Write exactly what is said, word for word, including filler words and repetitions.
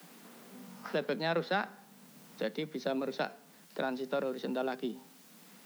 flatbacknya rusak, jadi bisa merusak transistor horizontal lagi.